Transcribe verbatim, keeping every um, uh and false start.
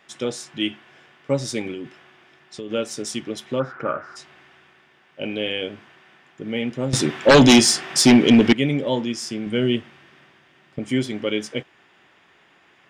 does the processing loop. So that's a C plus plus class, and uh, the main processing. All these seem in the beginning. All these seem very confusing, but it's